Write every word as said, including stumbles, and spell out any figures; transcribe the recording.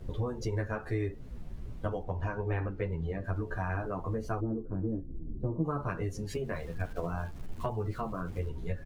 ขอโทษจริงๆนะครับคือระบบของทางโรงแรมมันเป็นอย่างนี้ครับลูกค้าเราก็ไม่ทราบว่าลูกค้าเนี่ยจองเข้ามาผ่านเอเจนซี่ไหนนะครับแต่ว่าข้อมูลที่เข้ามาเป็นอย่างนี้